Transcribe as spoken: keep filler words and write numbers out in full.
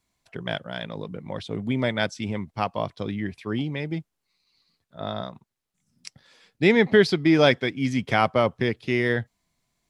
after Matt Ryan a little bit more. So we might not see him pop off till year three, maybe. Um, Dameon Pierce would be like the easy cop out pick here.